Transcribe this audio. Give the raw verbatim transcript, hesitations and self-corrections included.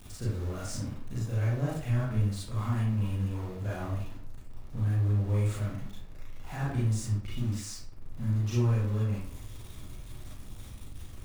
said the lesson is that I left happiness behind me in the old valley when I went away from it. Happiness and peace and the joy of living.